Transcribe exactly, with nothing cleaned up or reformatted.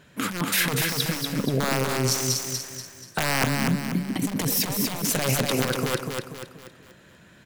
for this one was, um, I think the three things that I had to work with